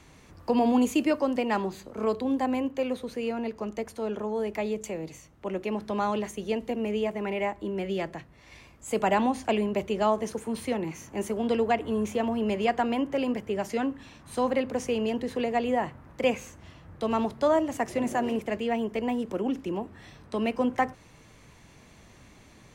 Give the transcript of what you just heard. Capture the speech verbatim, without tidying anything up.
Como municipio condenamos rotundamente lo sucedido en el contexto del robo de calle Chéveres, por lo que hemos tomado las siguientes medidas de manera inmediata. Separamos a los investigados de sus funciones. En segundo lugar, iniciamos inmediatamente la investigación sobre el procedimiento y su legalidad. Tres, tomamos todas las acciones administrativas internas y por último, tomé contacto